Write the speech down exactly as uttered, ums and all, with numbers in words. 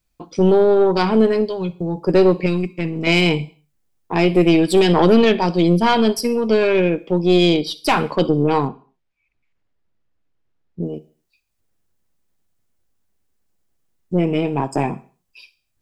부모가 하는 행동을 보고 그대로 배우기 때문에 아이들이 요즘엔 어른을 봐도 인사하는 친구들 보기 쉽지 않거든요. 네, 네네, 맞아요.